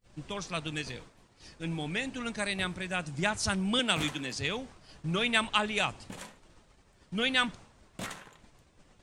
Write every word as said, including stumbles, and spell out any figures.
întors la Dumnezeu. În momentul în care ne-am predat viața în mâna lui Dumnezeu, noi ne-am aliat. Noi ne-am